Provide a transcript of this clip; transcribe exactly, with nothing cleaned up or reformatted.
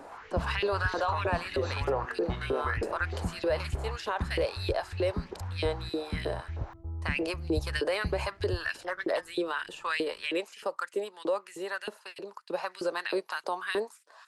طب حلو، ده هدور عليه لو لقيته. ممكن اتفرج كتير، بقالي كتير مش عارفه الاقي افلام يعني تعجبني كده. دايما بحب الافلام القديمه شويه، يعني انتي فكرتيني بموضوع الجزيره ده، في فيلم كنت بحبه زمان قوي بتاع توم هانكس،